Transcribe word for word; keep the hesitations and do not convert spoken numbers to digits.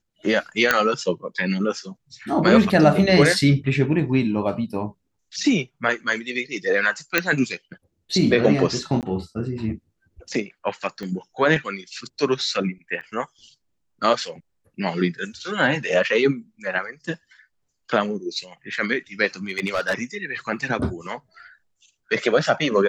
Io, io non lo so, cioè non lo so. No, Ma pure io ho perché fatto alla fine è buone. semplice pure quello, capito? Sì, ma, ma mi devi credere, è una zeppa di San Giuseppe, Sì, praticamente decomposta. scomposta, sì, sì. Sì, ho fatto un boccone con il frutto rosso all'interno. Non lo so, no, l'idea non ho idea, cioè io veramente clamoroso. Cioè, a me, ripeto, mi veniva da ridere per quanto era buono, perché poi sapevo che